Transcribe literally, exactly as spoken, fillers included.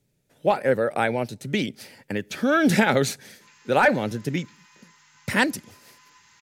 whatever I wanted to be. And it turned out that I wanted to be Panty.